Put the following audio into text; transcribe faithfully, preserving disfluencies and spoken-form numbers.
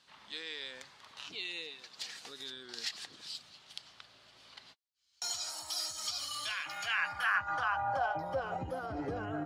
Yeah. Yeah. Look at it. Da, da, da, da, da, da, da.